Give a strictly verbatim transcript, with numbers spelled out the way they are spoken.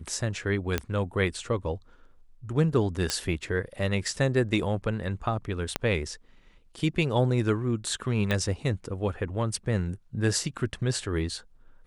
century with no great struggle, dwindled this feature and extended the open and popular space, keeping only the rude screen as a hint of what had once been the secret mysteries